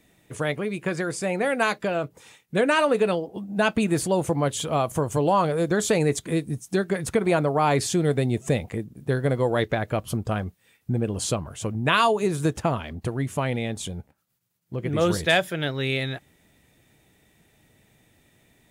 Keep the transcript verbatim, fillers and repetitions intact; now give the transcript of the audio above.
frankly, because they're saying they're not going to, they're not only going to not be this low for much, uh, for, for long, they're saying it's, it's, they're, it's going to be on the rise sooner than you think. It, they're going to go right back up sometime in the middle of summer. So now is the time to refinance and look at these rates. Most definitely. And